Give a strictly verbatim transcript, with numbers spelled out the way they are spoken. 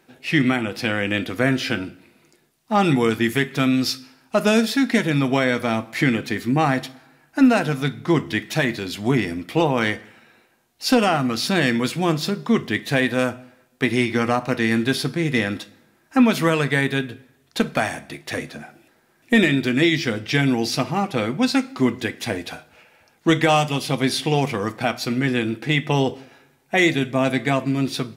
humanitarian intervention. Unworthy victims are those who get in the way of our punitive might and that of the good dictators we employ. Saddam Hussein was once a good dictator, but he got uppity and disobedient and was relegated to bad dictator. In Indonesia, General Suharto was a good dictator, regardless of his slaughter of perhaps a million people, aided by the governments of